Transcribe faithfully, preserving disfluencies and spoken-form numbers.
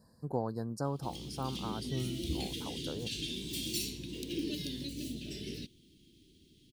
經過印洲塘三亞村鵝頭咀